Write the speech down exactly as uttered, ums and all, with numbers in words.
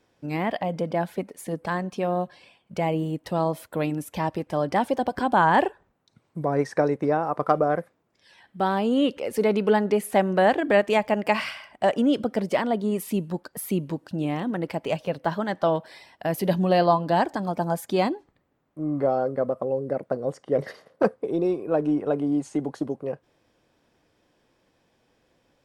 Dengar ada David Sutantio dari twelve Greens Capital. David, apa kabar? Baik sekali, Tia. Apa kabar? Baik, sudah di bulan Desember, berarti akankah uh, ini pekerjaan lagi sibuk-sibuknya mendekati akhir tahun atau uh, sudah mulai longgar tanggal-tanggal sekian? Enggak, enggak bakal longgar tanggal sekian. Ini lagi lagi sibuk-sibuknya.